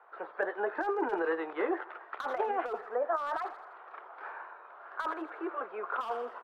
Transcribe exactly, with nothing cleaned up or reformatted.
I spent it in the criminal than I did in you. I'll let you both live, aren't I? How many people have you conned?